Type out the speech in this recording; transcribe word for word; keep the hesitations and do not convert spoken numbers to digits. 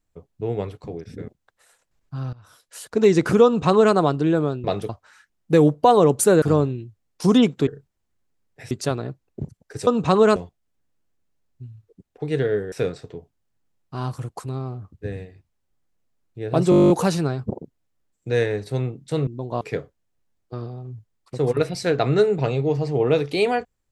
너무 만족하고 있어요. 아, 근데 이제 그런 방을 하나 만들려면 만족. 내 옷방을 없애야 돼. 아, 그런 불이익도 있잖아요. 그죠. 그런 방을 한, 음. 포기를 했어요, 저도. 아, 그렇구나. 네. 이게 사실, 만족하시나요? 네, 전, 전 뭔가, 만족해요. 아, 저 원래 그렇구나. 사실 남는 방이고, 사실 원래도 게임할